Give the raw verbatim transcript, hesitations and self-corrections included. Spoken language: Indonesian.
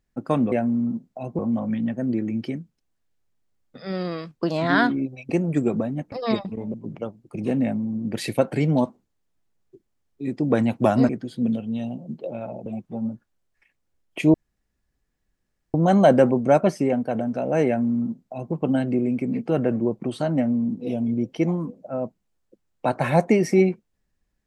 account dong, yang aku namanya kan di LinkedIn. Mm, punya. Di LinkedIn juga banyak mm. gitu, beberapa pekerjaan yang bersifat remote. Itu banyak banget mm. itu sebenarnya, uh, banyak banget. Cuman ada beberapa sih yang kadang-kala yang aku pernah di LinkedIn itu ada dua perusahaan yang yang bikin uh, patah hati sih.